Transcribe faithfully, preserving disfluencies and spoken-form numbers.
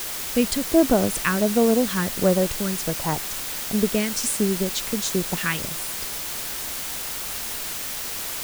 They took their bows out of the little hut where their toys were kept and began to see which could shoot the highest.